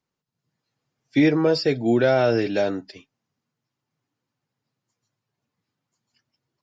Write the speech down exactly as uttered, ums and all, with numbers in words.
Firma segura adelante.